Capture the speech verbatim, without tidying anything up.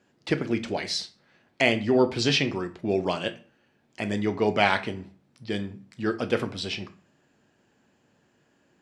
typically twice, and your position group will run it, and then you'll go back and then you're a different position